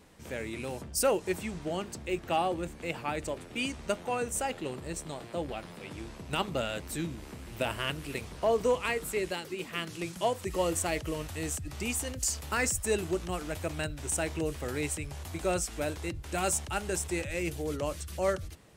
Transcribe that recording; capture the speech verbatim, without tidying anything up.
very low. So if you want a car with a high top speed, the Coil Cyclone is not the one for you. Number two. The handling. Although I'd say that the handling of the Coil Cyclone is decent, I still would not recommend the Cyclone for racing because, well, it does understeer a whole lot, or